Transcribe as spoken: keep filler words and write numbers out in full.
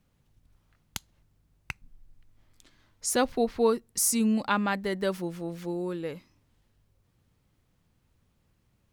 Seƒoƒo si ŋu amadede vovovowo le.